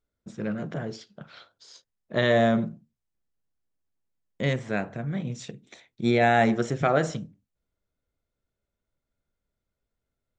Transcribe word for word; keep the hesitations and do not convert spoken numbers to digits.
Seria Natasha. É, exatamente. E aí você fala assim.